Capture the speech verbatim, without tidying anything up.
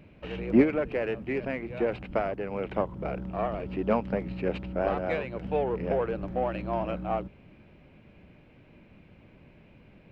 You look at it, do you think it's justified, then we'll talk about it. All right. If you don't think it's justified, well, I'm getting a full report yeah. in the morning on it. I'll